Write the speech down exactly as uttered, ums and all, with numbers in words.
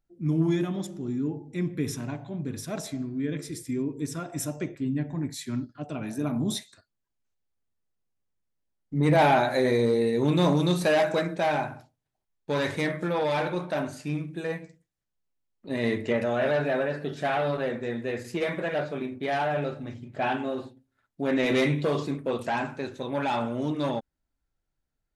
no hubiéramos podido empezar a conversar si no hubiera existido esa, esa pequeña conexión a través de la música. Mira, eh, uno, uno se da cuenta, por ejemplo, algo tan simple eh, que lo debes de haber escuchado desde de, de siempre las Olimpiadas, los mexicanos, o en eventos importantes, Fórmula uno,